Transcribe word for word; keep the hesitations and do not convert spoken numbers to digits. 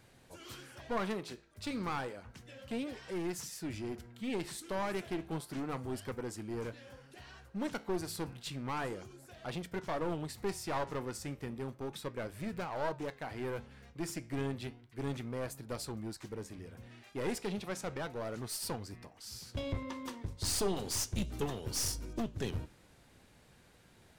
Bom, gente, Tim Maia, quem é esse sujeito? Que história que ele construiu na música brasileira? Muita coisa sobre Tim Maia. A gente preparou um especial para você entender um pouco sobre a vida, a obra e a carreira desse grande, grande mestre da soul music brasileira. E é isso que a gente vai saber agora no Sons e Tons. Sons e Tons, o tempo.